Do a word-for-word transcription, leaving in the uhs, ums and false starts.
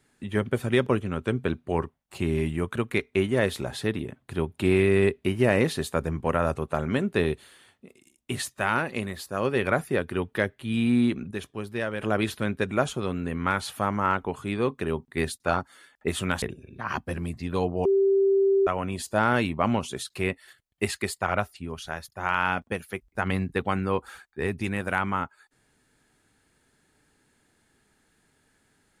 Yo empezaría por Juno Temple, porque yo creo que ella es la serie. Creo que ella es esta temporada totalmente. Está en estado de gracia. Creo que aquí, después de haberla visto en Ted Lasso, donde más fama ha cogido, creo que esta es una serie que la ha permitido volver protagonista y vamos, es que es que está graciosa, está perfectamente cuando eh, tiene drama.